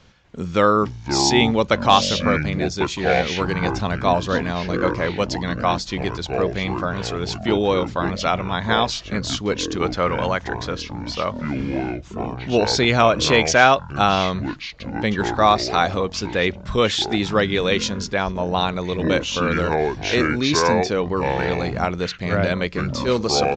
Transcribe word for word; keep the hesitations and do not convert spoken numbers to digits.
they're seeing what the cost of propane is this year. We're getting a ton of calls right now. Like, okay, what's it going to cost to get this propane furnace or this fuel oil furnace out of my house and switch to a total electric system? So we'll see how it shakes out. Um, fingers crossed, high hopes that they push these regulations down the line a little bit further, at least until we're really out of this pandemic, until the